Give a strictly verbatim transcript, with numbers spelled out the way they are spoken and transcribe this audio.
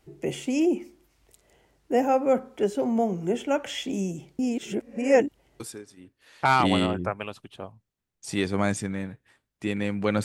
ski. Det har vært så mange slags ski. I Juviel. No sé si. Ah, y... bueno, también lo he escuchado. Sí, eso más tienen, tienen buenos